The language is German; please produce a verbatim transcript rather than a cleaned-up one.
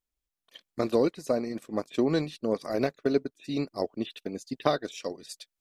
Man sollte seine Informationen nicht nur aus einer Quelle beziehen, auch nicht, wenn es die Tagesschau ist.